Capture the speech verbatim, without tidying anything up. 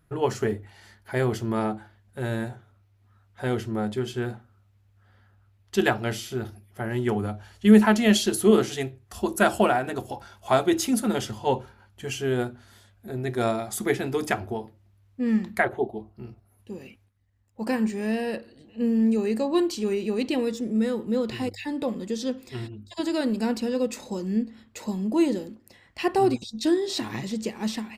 落水，还有什么，呃，还有什么，就是这两个是反正有的，因为他这件事所有的事情后在后来那个华为被清算的时候，就是呃那个苏培盛都讲过，嗯，概括过，嗯，对，我感觉，嗯，有一个问题，有一有一点我一直没有没有太嗯看懂的，就是嗯这个这个你刚刚提到这个纯纯贵人，他到底嗯。是真傻还是假傻呀？